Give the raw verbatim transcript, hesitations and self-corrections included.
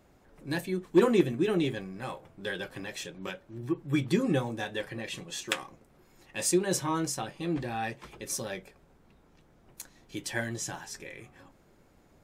nephew. We don't even we don't even know their their connection, but we do know that their connection was strong. As soon as Han saw him die, it's like he turned Sasuke.